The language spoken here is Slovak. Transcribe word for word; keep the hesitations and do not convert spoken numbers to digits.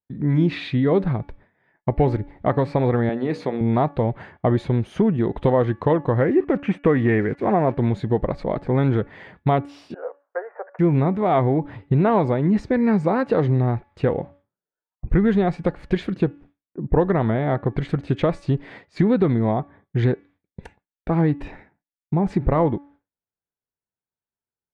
nižší odhad. A pozri, ako samozrejme ja nie som na to, aby som súdil, kto váži koľko, hej, je to čisto jej vec, ona na to musí popracovať, lenže mať päťdesiat kilogramov nadváhu je naozaj nesmierna záťaž na telo. Približne asi tak v tri štvrte programe, ako tri štvrte časti, si uvedomila, že David, mal si pravdu.